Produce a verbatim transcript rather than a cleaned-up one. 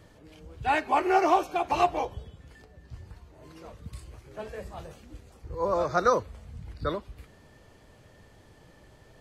चाहे गवर्नर हो उसका बाप हो। हेलो चलो